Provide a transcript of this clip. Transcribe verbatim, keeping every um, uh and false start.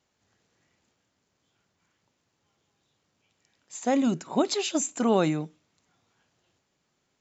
салют хочешь устрою